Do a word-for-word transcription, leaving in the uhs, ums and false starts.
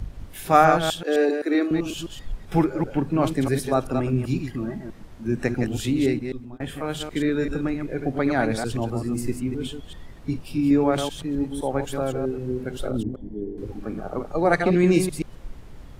faz uh, queremos, por, porque nós temos este lado também geek, não é? De tecnologia e tudo mais, faz querer também acompanhar estas novas iniciativas e que eu acho que o pessoal vai gostar, vai gostar muito de acompanhar. Agora aqui no início